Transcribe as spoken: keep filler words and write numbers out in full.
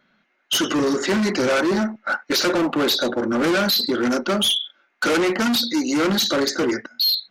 Su producción literaria está compuesta por novelas y relatos, crónicas y guiones para historietas.